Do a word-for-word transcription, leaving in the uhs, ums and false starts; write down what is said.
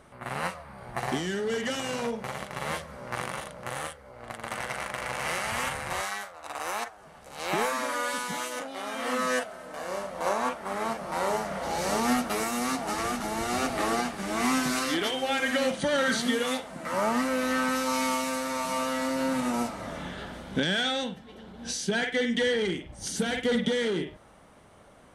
Here we go. You don't want to go first, you don't. Well, second gate, second gate.